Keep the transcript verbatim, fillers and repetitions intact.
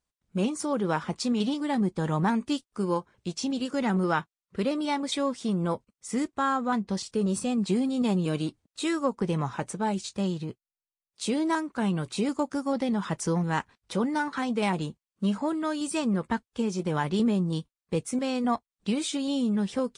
メンソールは はちミリグラム とロマンティックを いちミリグラム はプレミアム商品のスーパーワンとしてにせんじゅうにねんより中国でも発売している。中南海の中国語での発音はチョンナンハイであり、日本の以前のパッケージでは裏面に別名の粒子委員の表